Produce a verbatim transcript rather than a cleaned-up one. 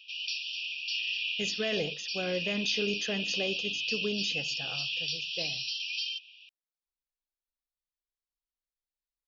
His relics were eventually translated to Winchester after his death.